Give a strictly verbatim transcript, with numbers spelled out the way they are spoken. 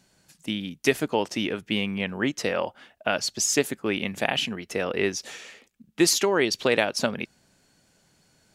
the difficulty of being in retail, uh, specifically in fashion retail, is this story is played out so many